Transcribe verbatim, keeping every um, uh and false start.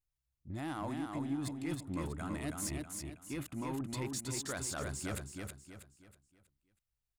Now, now you can use gift, gift mode on Etsy. Etsy. Gift mode takes the stress out of gift.